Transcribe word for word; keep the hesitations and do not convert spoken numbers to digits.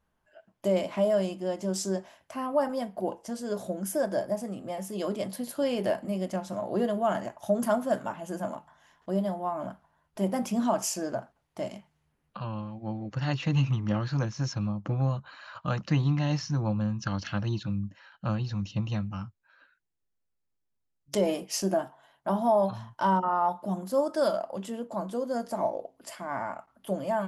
对，还有一个就是它外面裹就是红色的，但是里面是有点脆脆的，那个叫什么？我有点忘了，红肠粉吧还是什么？我有点忘了。对，但挺好吃的。对，呃，我我不太确定你描述的是什么，不过，呃，对，应该是我们早茶的一种，呃，一种甜点吧。对，是的。然后哦啊、广州的，我觉得广州的早茶总量